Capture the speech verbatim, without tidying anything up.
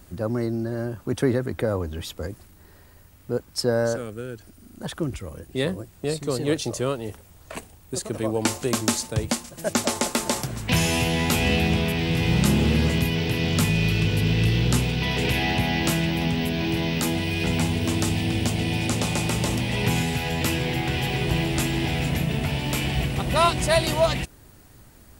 I mean, uh, we treat every car with respect, but... Uh, so I've heard. Let's go and try it. Yeah? Yeah, go on. You're itching to, aren't you? This could be one big mistake. I can't tell you what...